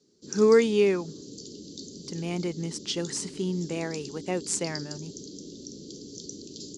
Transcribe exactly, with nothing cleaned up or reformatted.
Who are you? Demanded Miss Josephine Barry without ceremony.